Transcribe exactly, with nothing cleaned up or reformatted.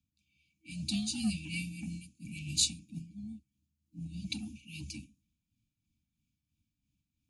Entonces debería haber una correlación con uno u otro ratio.